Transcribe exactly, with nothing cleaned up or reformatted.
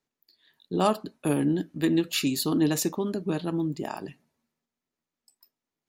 Lord Erne venne ucciso nella seconda guerra mondiale.